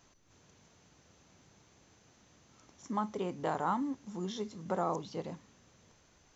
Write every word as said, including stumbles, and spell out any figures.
смотреть дорама выжить в браузере